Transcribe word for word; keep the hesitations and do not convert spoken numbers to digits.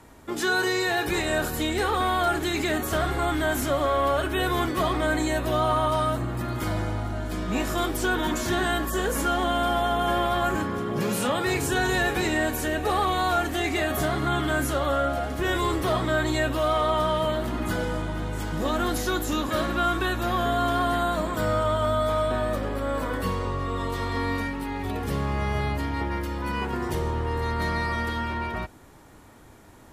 جاریه بی اختیار دیگه تنها نذار، بمون با من یه بار، میخوام تموم شه انتظار. روزا میگذره بی اعتبار دیگه تنها نذار، بمون با من یه بار، بارون شو تو قلبم ببار.